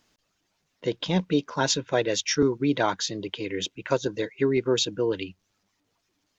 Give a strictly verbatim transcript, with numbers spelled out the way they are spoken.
They can't be classified as true redox indicators because of their irreversibility.